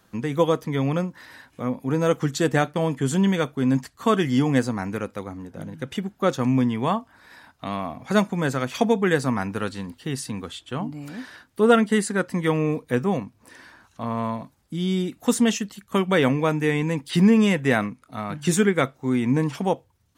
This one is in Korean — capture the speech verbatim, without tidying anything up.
근데 이거 같은 경우는 우리나라 굴지의 대학병원 교수님이 갖고 있는 특허를 이용해서 만들었다고 합니다. 그러니까 피부과 전문의와 어, 화장품 회사가 협업을 해서 만들어진 케이스인 것이죠. 네. 또 다른 케이스 같은 경우에도 어, 이 코스메슈티컬과 연관되어 있는 기능에 대한 어, 기술을 갖고 있는 협업